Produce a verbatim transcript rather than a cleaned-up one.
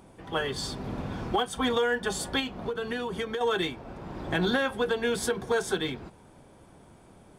place. Once we learn to speak with a new humility and live with a new simplicity,